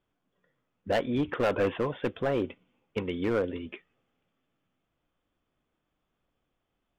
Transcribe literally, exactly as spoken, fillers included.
That year club has also played in the EuroLeague.